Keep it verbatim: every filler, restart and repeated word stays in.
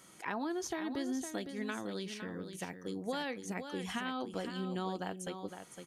I want to start a business, like you're not really sure exactly what, exactly how, but you know that's like